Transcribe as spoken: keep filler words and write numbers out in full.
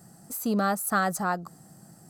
सीमा साझा